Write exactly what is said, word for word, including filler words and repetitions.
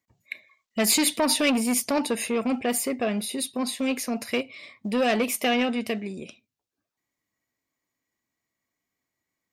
La suspension existante fut remplacée par une suspension excentrée de à l'extérieur du tablier.